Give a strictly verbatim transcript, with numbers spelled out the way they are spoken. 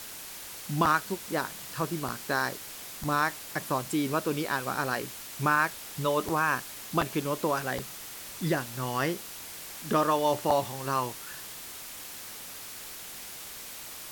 มาร์กทุกอย่างเท่าที่มาร์กได้มาร์กอักษรจีนว่าตัวนี้อ่านว่าอะไรมาร์กโน้ตว่ามันคือโน้ตตัวอะไรอย่างน้อยดรวฟของเรา